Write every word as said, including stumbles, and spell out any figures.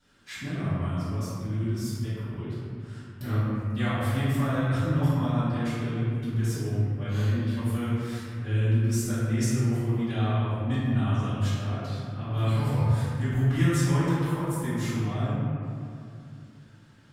schneller mal so was Blödes wegholt. Ja. Ähm, ja, auf jeden Fall noch mal an der Stelle gute Besserung weiterhin. Ich hoffe, äh, du bist dann nächste Woche wieder auch mit Nase am Start. Aber Ich hoffe auch. wir probieren's heute trotzdem schon mal.